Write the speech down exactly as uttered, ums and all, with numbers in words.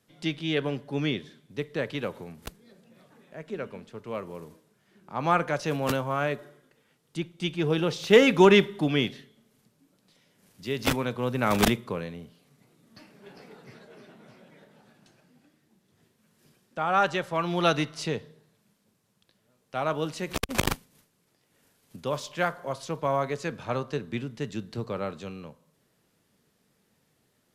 টিকি এবং কুমির দেখতে একই রকম, একই রকম, ছোট আর বড়। আমার কাছে মনে হয় টিকটিকি হইল সেই গরিব কুমির যে জীবনে কোনোদিন আওয়ামী লীগ করেনি। তারা যে ফর্মুলা দিচ্ছে, তারা বলছে কি দশ ট্রাক অস্ত্র পাওয়া গেছে ভারতের বিরুদ্ধে যুদ্ধ করার জন্য।